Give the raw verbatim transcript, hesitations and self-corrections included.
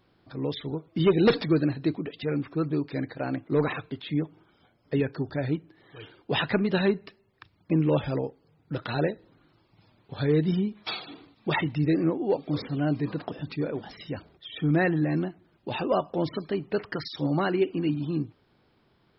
loo sugo iyaga laftigoodana haday ku dhex jiraan mushkilad bay u keen karaan looga xaqiijiyo ayaa ku kaahid waxa kamid ahayd in loo helo dhaqaale oo hay'adihii waxay diideen inuu u aqoonsanaan dad qaxootiga ay waxsiyaan Somaliland waxay u aqoonsatay dadka Soomaaliya inay yihiin